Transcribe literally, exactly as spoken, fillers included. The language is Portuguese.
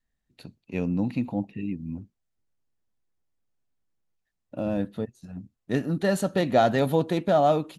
Eu nunca encontrei uma. Ai, pois é. Eu não tenho essa pegada. Eu voltei pra lá, o que